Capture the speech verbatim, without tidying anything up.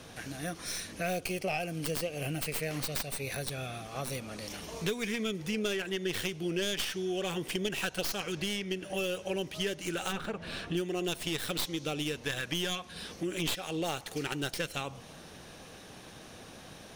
هنايا كيطلع علم الجزائر هنا في فرنسا صافي حاجه عظيمه لنا. ذوي الهمم ديما يعني ما يخيبوناش وراهم في منحى تصاعدي من اولمبياد الى اخر. اليوم رانا في خمس ميداليات ذهبيه وان شاء الله تكون عندنا ثلاثه